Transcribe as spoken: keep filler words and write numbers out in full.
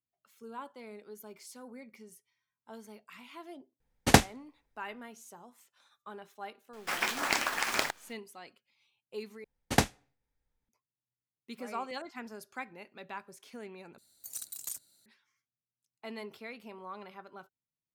flew out there, and it was like so weird because I was like, I haven't been by myself on a flight for one since like Avery, because right. all the other times I was pregnant, my back was killing me on the, and then Carrie came along and I haven't left